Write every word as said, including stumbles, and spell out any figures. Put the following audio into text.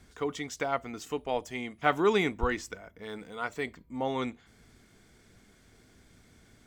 coaching staff and this football team have really embraced that. And, and I think Mullen